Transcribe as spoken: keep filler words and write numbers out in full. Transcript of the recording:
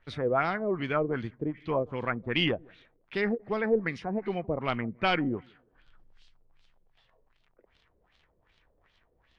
se van a olvidar del distrito Atorranquería. ¿Qué, ¿Cuál es el mensaje como parlamentario?